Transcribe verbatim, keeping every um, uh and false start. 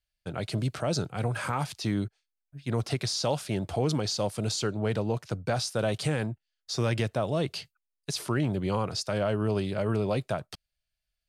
and I can be present. I don't have to, you know, take a selfie and pose myself in a certain way to look the best that I can so that I get that like. It's freeing, to be honest. I, I really, I really like that.